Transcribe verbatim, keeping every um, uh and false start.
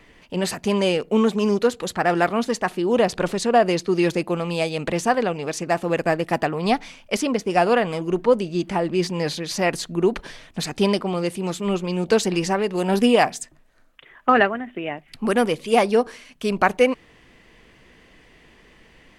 Y nos atiende unos minutos pues, para hablarnos de esta figura. Es profesora de Estudios de Economía y Empresa de la Universidad Oberta de Cataluña. Es investigadora en el grupo Digital Business Research Group. Nos atiende, como decimos, unos minutos. Elizabeth, buenos días. Hola, buenos días. Bueno, decía yo que imparten